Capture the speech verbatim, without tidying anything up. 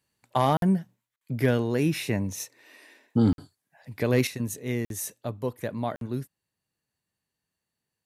on Galatians. Hmm. Galatians is a book that Martin Luther